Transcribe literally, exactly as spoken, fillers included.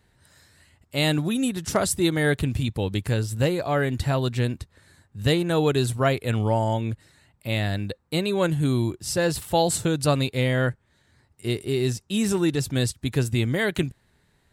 And we need to trust the American people because they are intelligent, they know what is right and wrong, and anyone who says falsehoods on the air is easily dismissed because the American